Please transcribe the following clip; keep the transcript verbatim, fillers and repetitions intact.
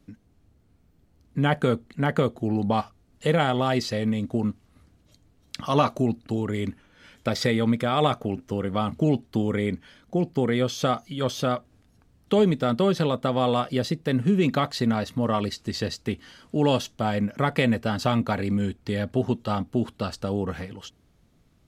näkö, näkökulma eräänlaiseen niin kuin alakulttuuriin, tai se ei ole mikään alakulttuuri, vaan kulttuuriin, kulttuuri, jossa, jossa toimitaan toisella tavalla ja sitten hyvin kaksinaismoralistisesti ulospäin rakennetaan sankarimyyttiä ja puhutaan puhtaasta urheilusta.